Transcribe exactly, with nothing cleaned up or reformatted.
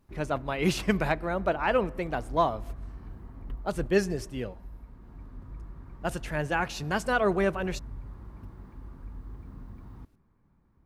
because of my Asian background, but I don't think that's love. That's a business deal. That's a transaction. That's not our way of understanding.